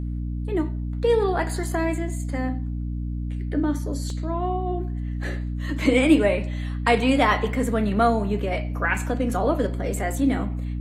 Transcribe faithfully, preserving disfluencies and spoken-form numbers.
you know, do little exercises to keep the muscles strong. But anyway, I do that because when you mow, you get grass clippings all over the place, as you know.